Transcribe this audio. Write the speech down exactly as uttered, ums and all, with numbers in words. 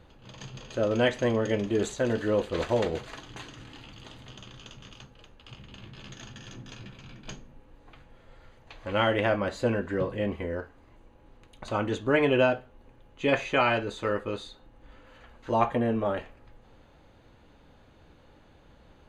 So the next thing we're going to do is center drill for the hole. And I already have my center drill in here. So I'm just bringing it up just shy of the surface, locking in my